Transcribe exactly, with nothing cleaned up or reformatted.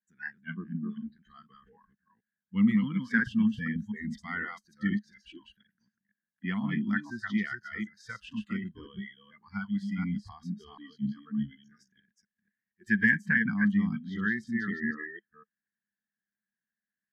that I had never been willing to drive before. When we own exceptional things, they inspire us to do exceptional things. The all-new Lexus G X has exceptional capability that will have you seeing the possibilities you never knew existed. Its advanced technology and luxurious interior